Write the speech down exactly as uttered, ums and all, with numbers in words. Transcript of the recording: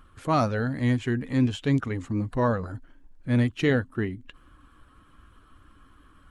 Father answered indistinctly from the parlor, and a chair creaked.